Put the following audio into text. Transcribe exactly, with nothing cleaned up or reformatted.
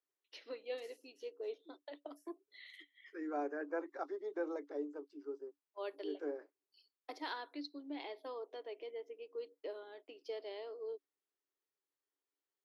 कि भैया मेरे पीछे कोई ना आ रहा हो। सही बात है, डर अभी भी डर लगता है इन सब चीजों से। बहुत डर लगता है। अच्छा, आपके स्कूल में ऐसा होता था क्या, जैसे कि कोई टीचर है वो